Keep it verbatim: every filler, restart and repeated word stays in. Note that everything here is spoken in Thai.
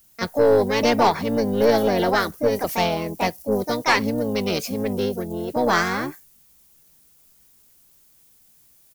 กูไม่ได้บอกให้มึงเลือกเลยระหว่างเพื่อนกับแฟนแต่กูต้องการให้มึง manage ให้มันดีกว่านี้ปะวะ